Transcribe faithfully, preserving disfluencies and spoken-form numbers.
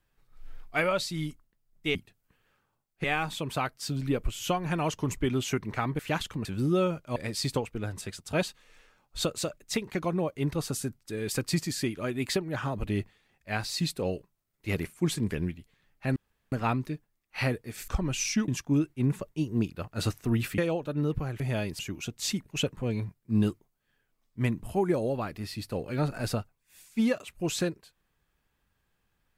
Og jeg vil også sige, det er her, som sagt, tidligere på sæsonen. Han har også kun spillet sytten kampe, fjers kommer til videre, og sidste år spillede han seksogtres. Så, så ting kan godt nå at ændre sig statistisk set, og et eksempel, jeg har på det, er sidste år. Det her det er fuldstændig vanvittigt. Han ramte fem komma syv en skud inden for en meter, altså tre feet. Her i år der er den nede på halvfems, her er en komma syv, så ti procent point ned. Men prøv lige at overveje det sidste år. Ikke? Altså firs procent